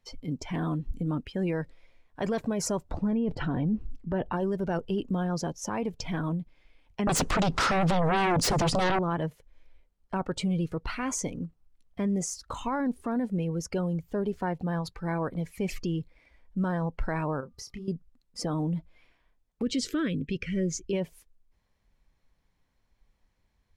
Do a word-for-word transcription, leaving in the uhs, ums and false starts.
in town in Montpelier. I'd left myself plenty of time, but I live about eight miles outside of town, and it's a pretty curvy road, so there's not a lot of opportunity for passing. And this car in front of me was going thirty-five miles per hour in a fifty mile per hour speed zone, which is fine because if